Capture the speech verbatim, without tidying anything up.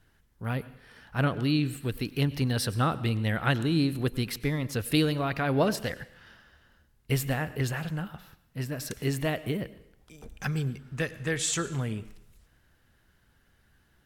right? I don't leave with the emptiness of not being there. I leave with the experience of feeling like I was there. Is that is that enough? Is that is that it? I mean, th- there's certainly